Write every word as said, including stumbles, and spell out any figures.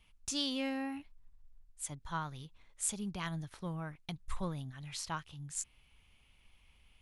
"Dear," said Polly, sitting down on the floor and pulling on her stockings.